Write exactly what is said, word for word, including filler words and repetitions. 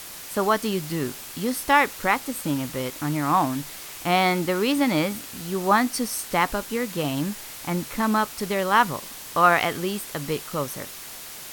So what do you do? You start practicing a bit on your own. And the reason is you want to step up your game and come up to their level, or at least a bit closer.